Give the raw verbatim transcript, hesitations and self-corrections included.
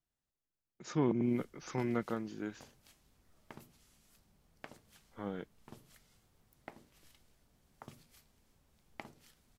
そんな、そんな感じです。はい。